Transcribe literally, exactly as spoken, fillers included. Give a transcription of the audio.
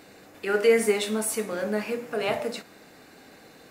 Eu desejo uma semana repleta de